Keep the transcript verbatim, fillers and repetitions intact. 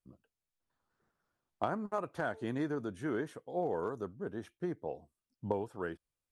I'm not attacking either the Jewish or the British people. Both races